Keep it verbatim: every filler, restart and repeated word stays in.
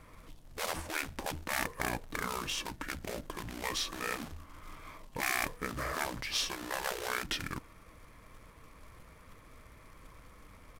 if we put that out there so people could listen in uh, and have just another way to